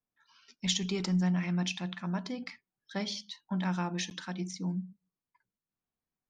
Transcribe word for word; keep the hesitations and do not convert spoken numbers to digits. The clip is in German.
Er studierte in seiner Heimatstadt Grammatik, Recht und arabische Tradition.